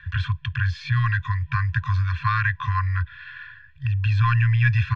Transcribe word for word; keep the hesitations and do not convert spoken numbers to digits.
sotto pressione, con tante cose da fare, con il bisogno mio di fare